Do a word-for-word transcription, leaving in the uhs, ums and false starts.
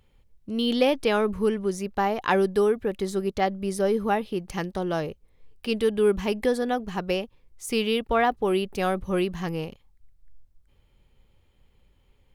নীলে তেওঁৰ ভুল বুজি পায় আৰু দৌৰ প্ৰতিযোগিতাত বিজয়ী হোৱাৰ সিদ্ধান্ত লয়, কিন্তু দুৰ্ভাগ্যজনকভাৱে চিৰিৰ পৰা পৰি তেওঁৰ ভৰি ভাঙে।